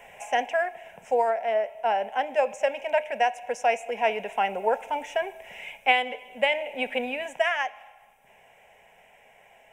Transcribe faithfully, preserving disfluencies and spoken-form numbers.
center for a, an undoped semiconductor, that's precisely how you define the work function. And then you can use that